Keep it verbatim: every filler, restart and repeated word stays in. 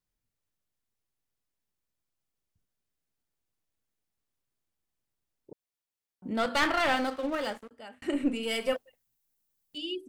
No tan raro, no como el azúcar, diría yo. Sí,